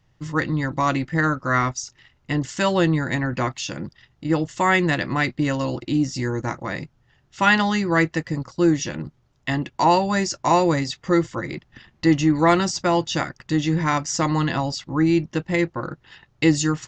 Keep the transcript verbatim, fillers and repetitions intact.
you've written your body paragraphs and fill in your introduction. You'll find that it might be a little easier that way. Finally, write the conclusion. And always, always proofread. Did you run a spell check? Did you have someone else read the paper? Is your